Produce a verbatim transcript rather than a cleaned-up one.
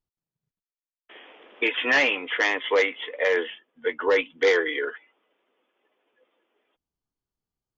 Its name translates as the Great Barrier.